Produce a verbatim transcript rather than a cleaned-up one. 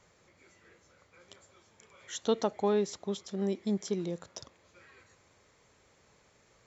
что такое искусственный интеллект